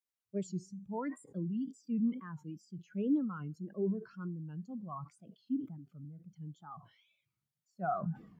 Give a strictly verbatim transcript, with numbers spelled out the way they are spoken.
where she supports elite student athletes to train their minds and overcome the mental blocks that keep them from their potential. So,